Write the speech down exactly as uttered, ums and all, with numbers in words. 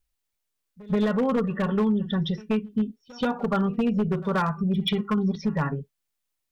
Del lavoro di Carloni e Franceschetti si occupano tesi e dottorati di ricerca universitari.